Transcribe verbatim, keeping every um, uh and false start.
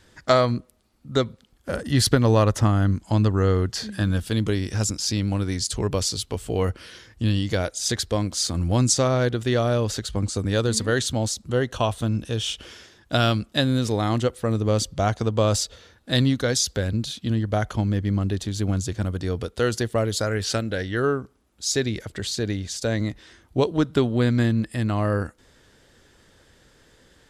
Um, the uh, you spend a lot of time on the road, and if anybody hasn't seen one of these tour buses before, you know, you got six bunks on one side of the aisle, six bunks on the other. It's mm-hmm. a very small, very coffin-ish. Um, and then there's a lounge up front of the bus, back of the bus. And you guys spend, you know, you're back home maybe Monday, Tuesday, Wednesday kind of a deal. But Thursday, Friday, Saturday, Sunday, you're city after city staying. What would the women in our